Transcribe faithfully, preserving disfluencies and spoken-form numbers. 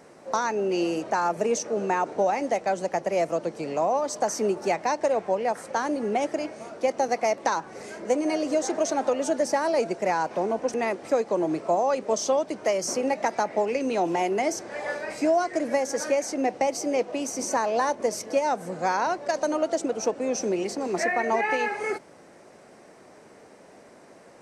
Πάνι τα βρίσκουμε από έντεκα έως δεκατρία ευρώ το κιλό. Στα συνοικιακά κρεοπολία φτάνει μέχρι και τα δεκαεπτά. Δεν είναι λίγοι όσοι προσανατολίζονται σε άλλα είδη κρεάτων, όπως είναι πιο οικονομικό. Οι ποσότητες είναι κατά πολύ μειωμένες. Πιο ακριβές σε σχέση με πέρσι είναι επίσης σαλάτες και αυγά. Καταναλωτές με τους οποίους μιλήσαμε μας είπαν ότι